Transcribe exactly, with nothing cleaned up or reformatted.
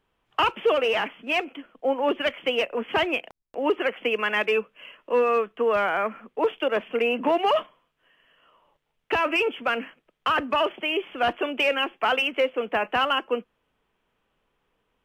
apsolījās ņemt un uzrakstīja, un saņē, uzrakstīja man arī uh, to uh, uzturas līgumu, ka viņš man atbalstīs, vecumdienās palīdzēs un tā tālāk. Un